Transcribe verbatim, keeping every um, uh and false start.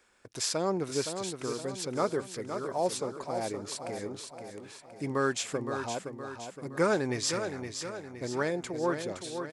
At the sound of this disturbance, another figure, also clad in skins, emerged from the hut, a gun in his hand, and ran towards us.